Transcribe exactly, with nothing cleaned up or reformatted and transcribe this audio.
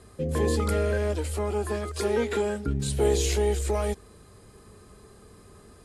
Facing it, the photo they've taken. Space tree flight.